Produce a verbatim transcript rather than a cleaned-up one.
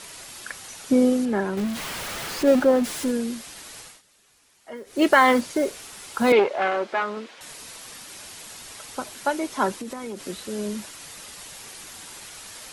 西南四个字，呃，一般是可以呃当放放点炒鸡蛋，也不是